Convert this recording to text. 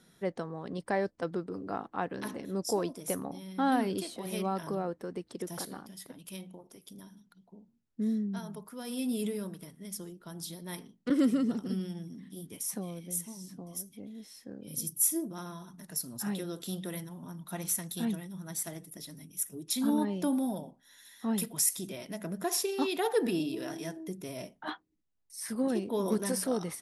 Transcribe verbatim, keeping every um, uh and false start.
彼とも似通った部分があるんで、あ、向こうそう行っでてすも、ね。うはい、ん、一結緒構にへん、ワークアあの、ウトできるか確かになって。確かに健康的な、なんかこう、うあ、ん。僕は家にいるよみたいなね、そういう感じじゃないっていうのが、うん、いいですそうね。そうです、そうなんですね。です。え、実は、なんかそのはい、先ほど筋トレの、あの、彼氏さん筋はい、トレの話されてたじゃないですか。うちのはい、夫もはい。結構好きで、なんかあ、昔ラグビーはやってて、あ、すごい、結構なごつんか、そうです